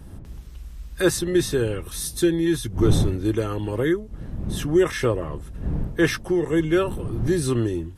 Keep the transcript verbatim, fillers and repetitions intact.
Asmi sɛiɣ setta n yiseggasen di leɛmer-iw, swiɣ ccrab, acku ɣilleɣ d iẓmi.